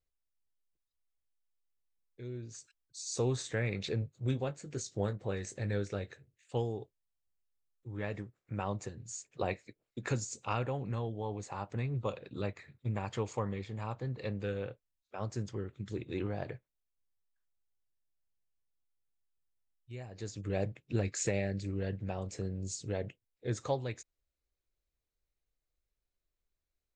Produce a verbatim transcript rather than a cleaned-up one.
It was so strange. And we went to this one place and it was like full red mountains. Like because I don't know what was happening, but like natural formation happened and the mountains were completely red. Yeah, just red like sands, red mountains, red. It's called like